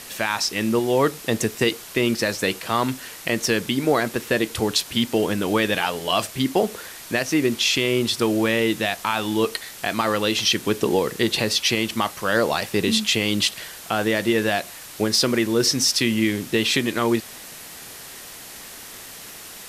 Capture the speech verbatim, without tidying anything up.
fast in the Lord and to take things as they come and to be more empathetic towards people in the way that I love people. And that's even changed the way that I look at my relationship with the Lord. It has changed my prayer life. It has mm-hmm. changed uh, the idea that when somebody listens to you, they shouldn't always